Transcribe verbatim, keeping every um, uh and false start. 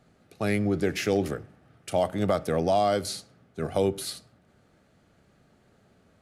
playing with their children, talking about their lives, their hopes.